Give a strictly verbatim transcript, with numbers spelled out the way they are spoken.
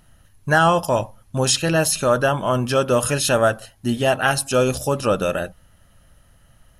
نه آقا، مشکل است که آدم آنجا داخل شود، دیگر اسب جای خود را دارد.